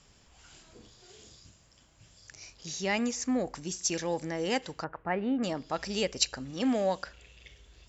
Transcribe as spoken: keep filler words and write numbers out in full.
я не смог ввести ровно эту как по линиям по клеточкам не мог